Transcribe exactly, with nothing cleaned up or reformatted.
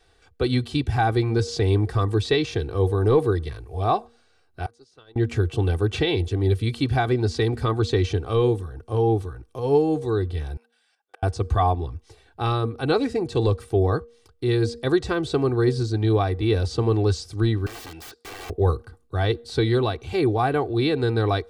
but you keep having the same conversation over and over again. Well, that's a sign your church will never change. I mean, if you keep having the same conversation over and over and over again, that's a problem. Um, another thing to look for is every time someone raises a new idea, someone lists three reasons it won't work, right? So you're like, hey, why don't we? And then they're like,